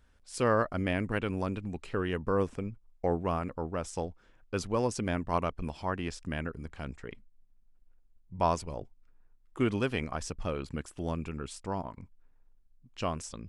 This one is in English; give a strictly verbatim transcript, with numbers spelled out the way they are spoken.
Sir, a man bred in London will carry a burthen, or run, or wrestle, as well as a man brought up in the hardiest manner in the country. Boswell. Good living, I suppose, makes the Londoners strong. Johnson.